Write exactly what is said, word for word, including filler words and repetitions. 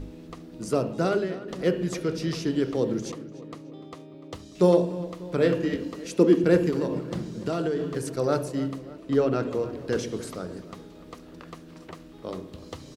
za dalje etničko čišćenje područja. To preti, što bi pretilo daljoj eskalaciji i onako teškog stanja. Hvala.